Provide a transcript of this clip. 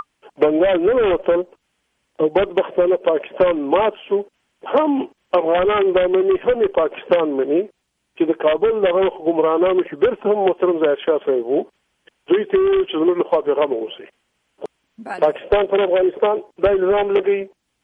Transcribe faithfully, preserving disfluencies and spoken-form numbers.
بنګال نه وصل او بدبختانه پاکستان مات شو. هم افغانان دا مني هم پاکستان مني چې د کابل دغه حکمرانانو چې بیرته هم محترم ظاهر شاه صاحب وو دوی ته چې زموږ له خوا پیغام اوسي. پاکستان پر افغانستان دا الزام لګي